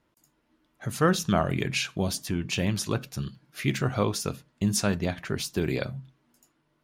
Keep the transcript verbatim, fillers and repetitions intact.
Her first marriage was to James Lipton, future host of "Inside the Actors Studio".